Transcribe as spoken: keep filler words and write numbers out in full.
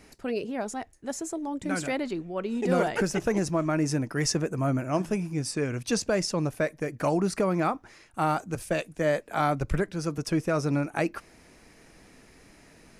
putting it here. I was like, this is a long-term no, no. strategy. What are you doing? No, because the thing is, my money's in aggressive at the moment, and I'm thinking conservative, just based on the fact that gold is going up, uh, the fact that uh, the predictors of the two thousand eight